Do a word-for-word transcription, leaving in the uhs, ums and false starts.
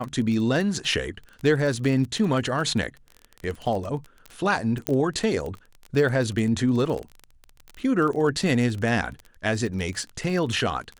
to be lens-shaped, there has been too much arsenic. If hollow, flattened, or tailed, there has been too little. Pewter or tin is bad, as it makes tailed shot.